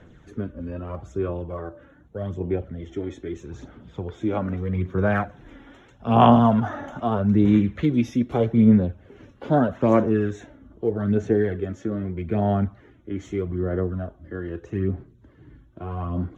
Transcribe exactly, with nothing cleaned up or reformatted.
And then obviously all of our rungs will be up in these joist spaces. So we'll see how many we need for that. Um, on the P V C piping, the current thought is over in this area, again, ceiling will be gone. A C will be right over in that area too. Um,